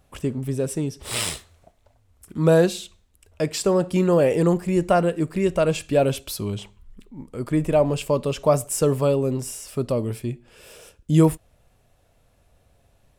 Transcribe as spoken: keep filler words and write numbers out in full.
Curtia que me fizessem isso. Mas a questão aqui não é, eu não queria estar, eu queria estar a espiar as pessoas. Eu queria tirar umas fotos quase de surveillance photography. E eu